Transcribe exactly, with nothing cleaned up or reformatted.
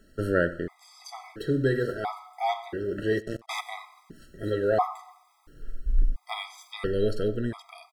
of record. The two biggest actors with Jason and The Rock. The lowest opening.